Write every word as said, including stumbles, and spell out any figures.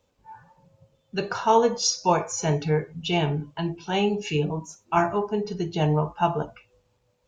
The College Sports Centre, gym and playing fields are open to the general public.